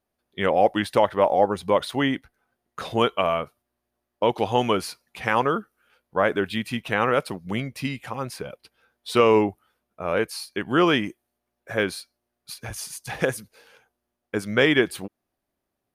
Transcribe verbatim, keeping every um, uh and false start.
You know, we talked about Auburn's buck sweep, uh, Oklahoma's counter, right? Their G T counter. That's a wing T concept. So uh, it's it really has has has, has made its